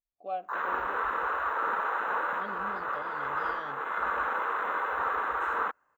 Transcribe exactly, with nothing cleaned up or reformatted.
Cuarto. Hay un montón,